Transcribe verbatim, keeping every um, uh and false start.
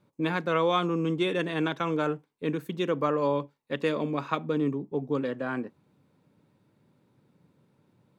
Nehatar wandu ndu jeeɗen e natal ngal e ndu fijira bal o ete omo haɓɓani ndu ɓoggol e dande.